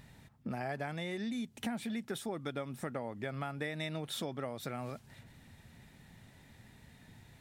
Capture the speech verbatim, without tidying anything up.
Nej, den är lite, kanske lite svårbedömd för dagen, men den är nog så bra så den...